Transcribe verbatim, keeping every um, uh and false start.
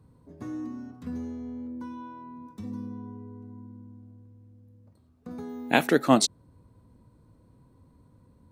After const